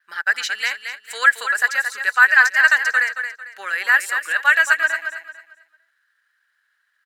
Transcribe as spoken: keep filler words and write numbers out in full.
म्हाका दिशिल्लें फोर्ड फोकसाचे सुटे पार्ट आसचे ना तांचे कडेन. पळयल्यार सगळे पार्ट आसात मरे.